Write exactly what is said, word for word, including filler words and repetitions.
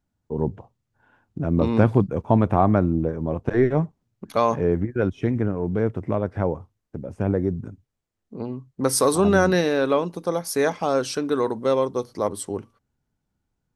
في اوروبا. لما امم. بتاخد اقامه عمل اماراتيه، اه. آه، فيزا الشنجن الاوروبيه بتطلع لك هوا، تبقى سهله جدا. مم. بس اظن عن يعني لو انت طالع سياحة الشنجن الاوروبية برضه هتطلع بسهولة.